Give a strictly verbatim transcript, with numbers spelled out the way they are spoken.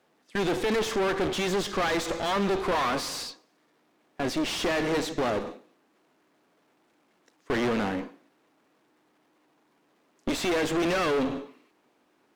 through the finished work of Jesus Christ on the cross as he shed his blood for you and I. You see, as we know,